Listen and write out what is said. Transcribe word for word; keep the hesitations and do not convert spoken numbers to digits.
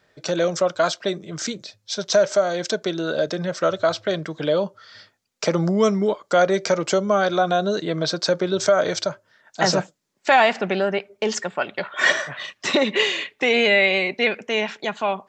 kan lave en flot græsplæne. Jamen fint, så tag et før- og efterbillede af den her flotte græsplæne, du kan lave. Kan du mure en mur? Gør det. Kan du tømme eller andet? Jamen så tag billedet før og efter. Altså, altså før- og efterbilledet, det elsker folk jo. Ja. det, det, det, det, jeg får